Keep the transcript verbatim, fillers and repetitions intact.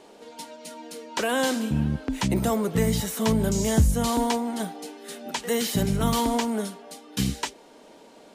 Pra mim, então me deixa só na minha zona, me deixa alone.